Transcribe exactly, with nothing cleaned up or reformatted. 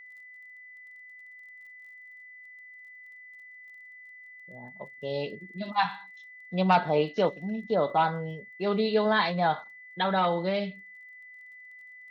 Dạ, ok. Nhưng mà nhưng mà thấy kiểu cũng kiểu toàn yêu đi yêu lại nhờ, đau đầu ghê.